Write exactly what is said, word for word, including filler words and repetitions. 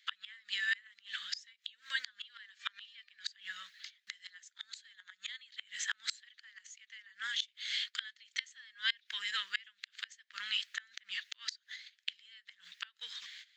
compañía de mi bebé Daniel José y un buen amigo de la familia que nos ayudó desde las once de la mañana y regresamos cerca de las siete de la noche, con la tristeza de no haber podido ver, aunque fuese por un instante, mi esposo, el líder de los Pacujo,